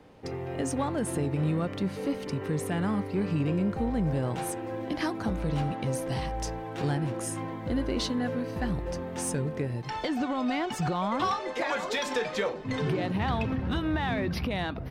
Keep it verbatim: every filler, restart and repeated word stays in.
as well as saving you up to fifty percent off your heating and cooling bills. And how comforting is that? Lennox, innovation never felt so good. Is the romance gone? It was just a joke. Get help. The Marriage Camp.